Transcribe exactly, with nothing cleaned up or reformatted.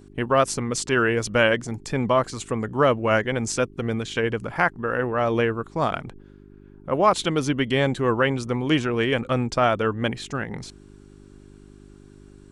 He brought some mysterious bags and tin boxes from the grub wagon and set them in the shade of the hackberry where I lay reclined. I watched him as he began to arrange them leisurely and untie their many strings.